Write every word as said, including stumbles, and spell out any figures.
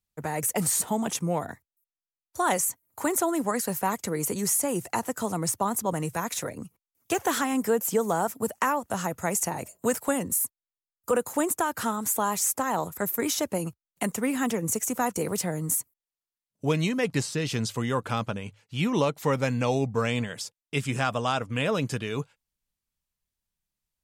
bags, and so much more. Plus, Quince only works with factories that use safe, ethical, and responsible manufacturing. Get the high-end goods you'll love without the high price tag with Quince. Go to quince.com slash style for free shipping and three sixty-five day returns. When you make decisions for your company, you look for the no-brainers. If you have a lot of mailing to do,